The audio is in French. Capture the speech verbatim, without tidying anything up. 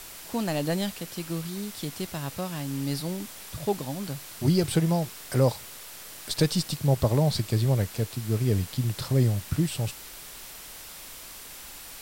Du coup, on a la dernière catégorie qui était par rapport à une maison trop grande. Oui, absolument. Alors, statistiquement parlant, c'est quasiment la catégorie avec qui nous travaillons le plus. On